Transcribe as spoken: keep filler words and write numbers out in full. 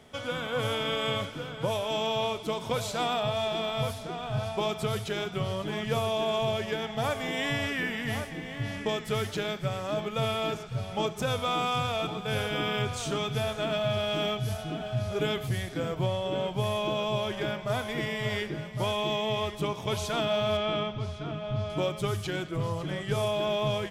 با تو خوشم، با تو که دنیای منی، با تو که قبل از متولد شدنم رفیق بابای منی. با تو خوشم، با تو که دنیای